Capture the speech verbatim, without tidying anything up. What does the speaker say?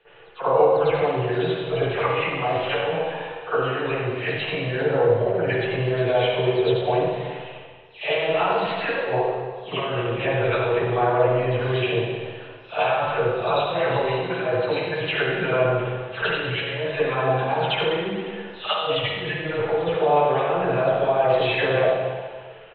for over twenty years. I've been coaching Maestro for nearly fifteen years, or more than fifteen years actually at this point. And I'm still learning and developing my writing intuition. I have to, I strongly believe, and I believe it's true, that I'm pretty advanced in my mastery of using the fourth law of Ra, and that's why I can share that